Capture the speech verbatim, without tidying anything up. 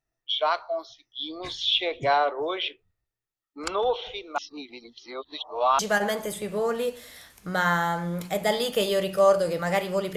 já conseguimos chegar hoje no finale principalmente sui voli, ma è da lì che io ricordo che magari i voli